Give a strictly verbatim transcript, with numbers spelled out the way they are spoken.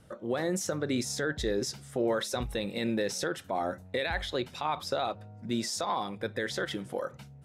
When somebody searches for something in this search bar, it actually pops up the song that they're searching for.